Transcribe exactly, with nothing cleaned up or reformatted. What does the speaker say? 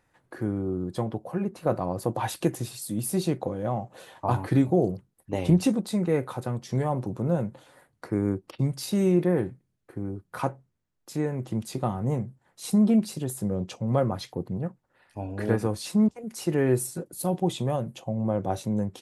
그 정도 퀄리티가 나와서 맛있게 드실 수 있으실 거예요. 아, 아, 그리고 네. 김치 부침개의 가장 중요한 부분은 그 김치를 그 갓 지은 김치가 아닌 신김치를 쓰면 정말 맛있거든요. 오, 그래서 신김치를 쓰- 써보시면 정말 맛있는